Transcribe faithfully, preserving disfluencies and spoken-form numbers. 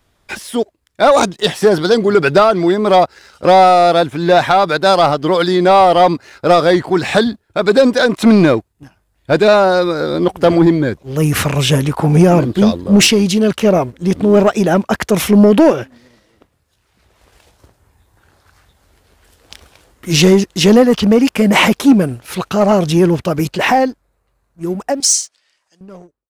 حسوا واحد الاحساس بعدا نقولوا بعدا المهم راه راه راه الفلاحه بعدا راه هضروا علينا راه راه غيكون حل بعدا نتمناو. هذا نقطة مهمة. الله يفرج عليكم يا ربي. مشاهدينا الكرام لتنوير الرأي العام أكثر في الموضوع، جلالة الملك كان حكيما في القرار ديالو بطبيعة الحال يوم أمس أنه